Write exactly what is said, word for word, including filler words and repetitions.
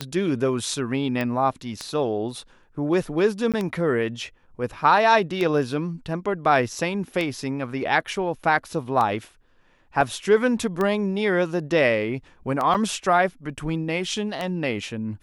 do those serene and lofty souls who with wisdom and courage, with high idealism tempered by sane facing of the actual facts of life, have striven to bring nearer the day when armed strife between nation and nation